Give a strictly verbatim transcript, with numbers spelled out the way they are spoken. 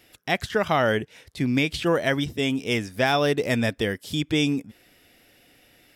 extra hard to make sure everything is valid and that they're keeping